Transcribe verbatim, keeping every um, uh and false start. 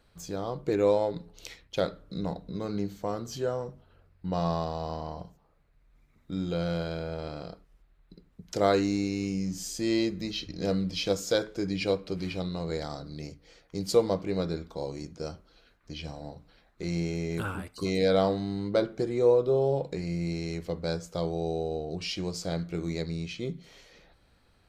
Infanzia, però, cioè, no, non l'infanzia, ma il- tra i sedici, ehm, diciassette, diciotto, diciannove anni, insomma, prima del Covid, diciamo. E Ah, perché ecco. era un bel periodo e vabbè, stavo, uscivo sempre con gli amici